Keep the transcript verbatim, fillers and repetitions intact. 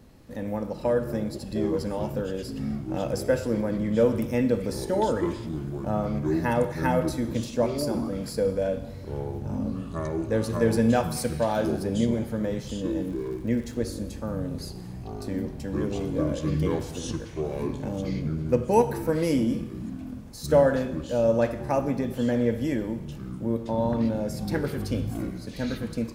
And one of the hard things to do as an author is, uh, especially when you know the end of the story, um, how how to construct something so that um, there's there's enough surprises and new information and new twists and turns to to really uh, engage the reader. Um, the book for me started uh, like it probably did for many of you on uh, September fifteenth. September fifteenth,